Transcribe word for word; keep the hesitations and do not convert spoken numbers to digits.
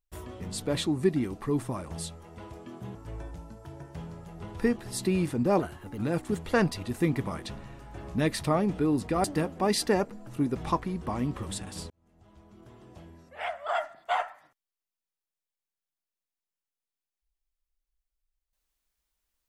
in special video profiles. Pip, Steve and Ella have been left with plenty to think about. Next time, Bill's guide step by step through the puppy buying process.